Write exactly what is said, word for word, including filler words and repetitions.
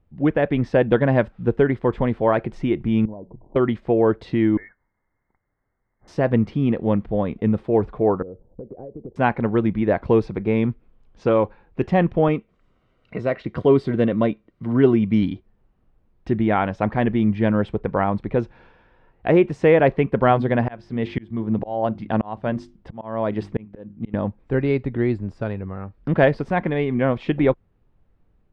with that being said, they're going to have the thirty-four twenty-four. I could see it being like thirty-four to seventeen at one point in the fourth quarter. Like, I think it's not going to really be that close of a game. So the ten point is actually closer than it might really be, to be honest. I'm kind of being generous with the Browns because I hate to say it, I think the Browns are going to have some issues moving the ball on, on offense tomorrow. I just think that, you know... thirty-eight degrees and sunny tomorrow. Okay, so it's not going to be, you know, should be okay.